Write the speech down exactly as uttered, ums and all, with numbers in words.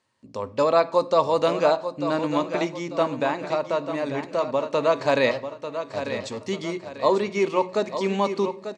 ದೊಡ್ಡವರಾಕೋತ ಹೋದಂಗ ನನ್ನ ಮಕ್ಕಳಿಗೆ ತಮ್ಮ ಬ್ಯಾಂಕ್ ಖಾತಾದ ಮ್ಯಾಲ ಹಿಡ್ತಾ ಬರ್ತದ ಖರೆ ಖರೆ ಜೊತೆಗೆ ಅವರಿಗೆ ರೊಕ್ಕದ ಕಿಮ್ಮತ್ತು